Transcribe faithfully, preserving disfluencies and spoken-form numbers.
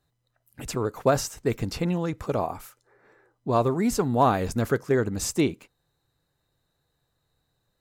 It's a request they continually put off, while the reason why is never clear to Mystique.